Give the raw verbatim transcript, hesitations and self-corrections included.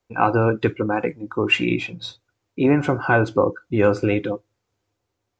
and other diplomatic negotiations, even from Heilsberg years later.